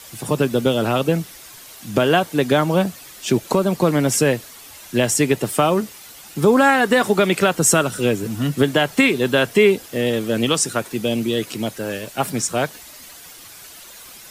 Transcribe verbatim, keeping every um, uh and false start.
לפחות אני מדבר על הרדן, בלט לגמרי, שהוא קודם כל מנסה להשיג את הפאול, ואולי על הדרך הוא גם יקלט הסל אחרי זה. Mm-hmm. ולדעתי, לדעתי, ואני לא שיחקתי ב-אן בי איי כמעט אף משחק,